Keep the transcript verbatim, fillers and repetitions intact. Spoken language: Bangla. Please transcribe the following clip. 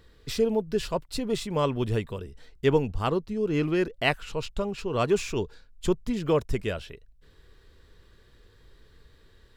দেশের মধ্যে সবচেয়ে বেশি মাল বোঝাই করে এবং ভারতীয় রেলওয়ের এক ষষ্ঠাংশ রাজস্ব ছত্তিশগড় থেকে আসে।